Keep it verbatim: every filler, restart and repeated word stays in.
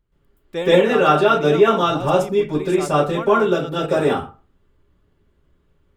તેણે રાજા દરિયા માલભાસની પુત્રી સાથે પણ લગ્ન કર્યાં.